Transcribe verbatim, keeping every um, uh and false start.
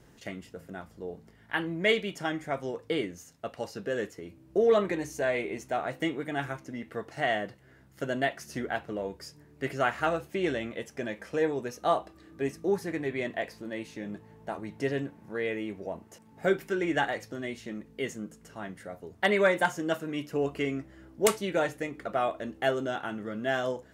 change the FNAF lore. And maybe time travel is a possibility. All I'm going to say is that I think we're going to have to be prepared for the next two epilogues, because I have a feeling it's going to clear all this up, but it's also going to be an explanation that we didn't really want. Hopefully that explanation isn't time travel. Anyway, that's enough of me talking. What do you guys think about an Eleanor and Ronelle?